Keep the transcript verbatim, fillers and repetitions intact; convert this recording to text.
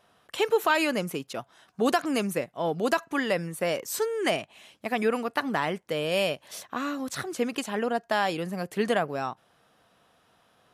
캠프파이어 냄새 있죠. 모닥 냄새, 어, 모닥불 냄새, 순내, 약간 이런 거 딱 날 때, 아, 참 재밌게 잘 놀았다 이런 생각 들더라고요.